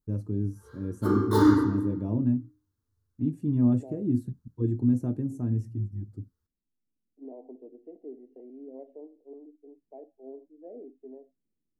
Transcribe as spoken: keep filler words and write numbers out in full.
as coisas é, saírem por um preço mais legal, né? Enfim, eu acho que é isso. Pode começar a pensar nesse quesito. Não, com toda certeza. Isso aí eu acho que é um, um dos principais pontos é esse, né?